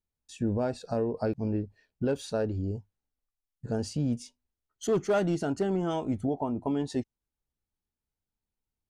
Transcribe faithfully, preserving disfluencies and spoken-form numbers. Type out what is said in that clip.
revised arrow on the left side here. You can see it. So try this and tell me how it works on the comment section.